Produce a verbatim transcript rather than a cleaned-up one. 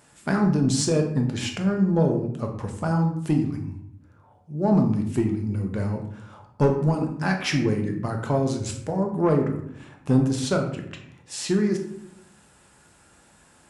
found them set in the stern mold of profound feeling, womanly feeling, no doubt, but one actuated by causes far greater than the subject, serious